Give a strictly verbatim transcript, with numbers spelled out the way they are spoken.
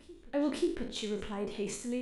I will keep it, she replied hastily.